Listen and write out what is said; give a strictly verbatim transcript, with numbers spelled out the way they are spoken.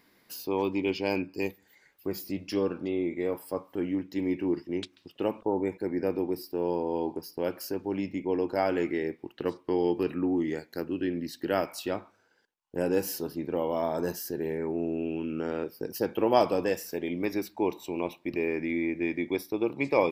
Di recente, questi giorni che ho fatto gli ultimi turni, purtroppo mi è capitato questo, questo ex politico locale che purtroppo per lui è caduto in disgrazia e adesso si trova ad essere un... si è trovato ad essere il mese scorso un ospite di, di- di questo dormitorio